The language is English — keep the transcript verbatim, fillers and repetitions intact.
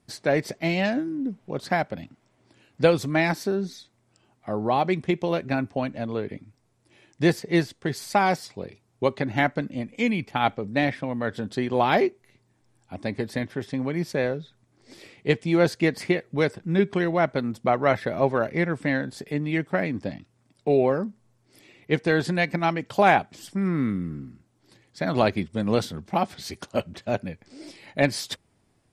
States, and what's happening? Those masses are robbing people at gunpoint and looting. This is precisely what can happen in any type of national emergency, like, I think it's interesting what he says, if the U S gets hit with nuclear weapons by Russia over our interference in the Ukraine thing, or if there's an economic collapse. Hmm. Sounds like he's been listening to Prophecy Club, doesn't it? And st-